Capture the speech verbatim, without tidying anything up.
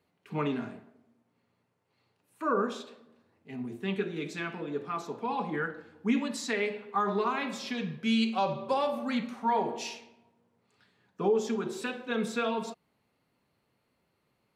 twenty-nine. First, and we think of the example of the Apostle Paul here, we would say our lives should be above reproach. Those who would set themselves